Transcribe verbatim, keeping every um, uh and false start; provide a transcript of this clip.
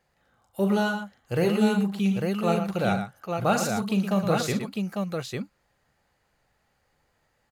अब्ला railway booking क्लार्कफोरा बास booking काउन्टारसिम